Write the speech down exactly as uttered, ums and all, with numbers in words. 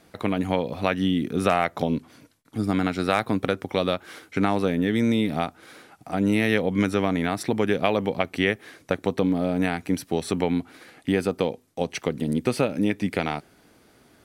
ako na ňoho hľadí zákon. To znamená, že zákon predpokladá, že naozaj je nevinný a, a nie je obmedzovaný na slobode, alebo ak je, tak potom nejakým spôsobom je za to odškodnení. To sa netýka nás.